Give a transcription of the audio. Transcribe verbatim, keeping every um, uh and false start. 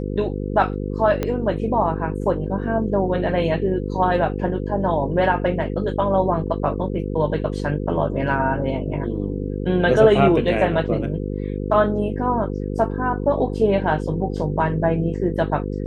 ดูแบบคอยเหมือนที่บอกอะค่ะฝนก็ห้ามโดนอะไรอย่างเงี้ยคือคอยแบบทนุถนอมเวลาไปไหนก็คือต้องระวังกระเป๋าต้องติดตัวไปกับฉันตลอดเวลาอะไรอย่างเงี้ยอืมอืมมันแล้วก็เลยอยู่สภาพเป็นไงด้วยกันมาถึงครับตอนนั้นตอนนี้ก็สภาพก็โอเคค่ะสมบุกสมบันใบนี้คือจะแบบ